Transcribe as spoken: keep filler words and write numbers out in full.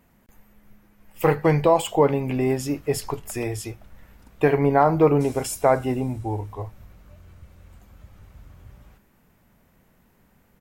Frequentò scuole inglesi e scozzesi, terminando all'Università di Edimburgo.